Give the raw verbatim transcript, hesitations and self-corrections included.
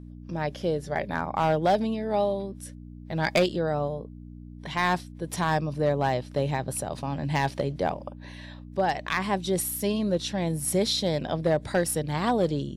my kids right now. Our eleven year old and our eight year old, half the time of their life they have a cell phone and half they don't. But I have just seen the transition of their personality